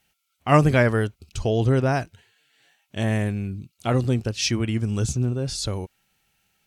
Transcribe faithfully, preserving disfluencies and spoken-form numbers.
I don't think I ever told her that. And I don't think that she would even listen to this. So